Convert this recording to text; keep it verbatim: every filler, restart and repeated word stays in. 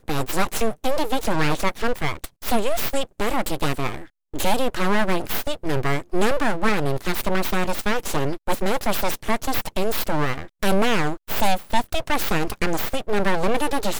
Beds let you individualize your comfort, so you sleep better together. J D Power ranks Sleep Number number one in customer satisfaction with mattresses purchased in-store. And now, save fifty percent on the Sleep Number limited edition